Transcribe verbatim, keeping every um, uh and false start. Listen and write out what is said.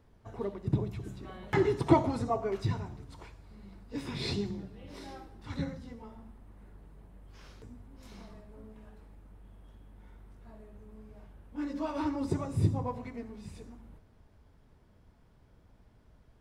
kura mu gitabo cy'ubugingo nditswe ku buzima bwawe cyaranditswe Yesu ashimwe Torero ry'Imana Mani duha abahanuzi bazima bavuga ibintu bizima